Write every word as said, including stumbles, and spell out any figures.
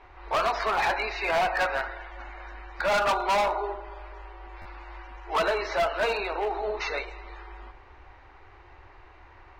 ونص الحديث هكذا: كان الله وليس غيره شيء.